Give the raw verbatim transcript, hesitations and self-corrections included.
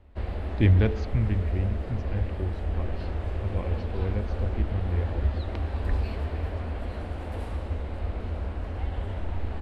Dem Letzten winkt wenigstens ein Trostpreis, aber als Vorletzter geht man leer aus.